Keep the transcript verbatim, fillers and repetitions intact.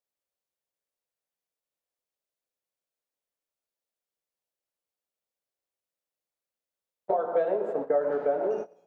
Mark Benning from Gardner Bender.